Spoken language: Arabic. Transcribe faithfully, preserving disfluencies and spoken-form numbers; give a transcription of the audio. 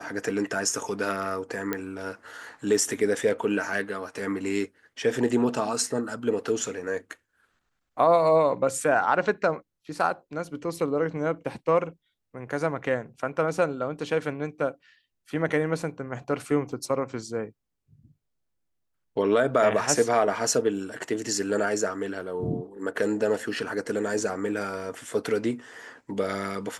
الحاجات اللي انت عايز تاخدها، وتعمل ليست كده فيها كل حاجة وهتعمل ايه. شايف ان دي متعة اصلا قبل ما توصل هناك. اه اه، بس عارف انت في ساعات ناس بتوصل لدرجة ان هي بتحتار من كذا مكان. فانت مثلا لو انت شايف ان انت في مكانين مثلا انت محتار فيهم تتصرف ازاي؟ والله بقى يعني حاسس. بحسبها على حسب الاكتيفيتيز اللي انا عايز اعملها. لو المكان ده ما فيهوش الحاجات اللي انا عايز اعملها في الفترة دي، ب-